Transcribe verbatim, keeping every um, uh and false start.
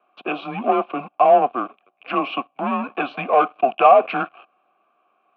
as the orphan Oliver, Joseph Broun as the artful Dodger,